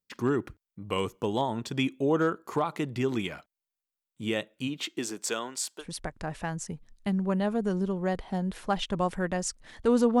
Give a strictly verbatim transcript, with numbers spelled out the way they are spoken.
group. Both belong to the order Crocodilia, yet each is its own spe- respect I fancy, and whenever the little red hand flashed above her desk, there was a